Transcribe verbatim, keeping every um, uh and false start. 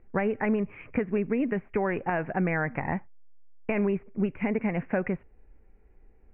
right? I mean, because we read the story of America and we we tend to kind of focus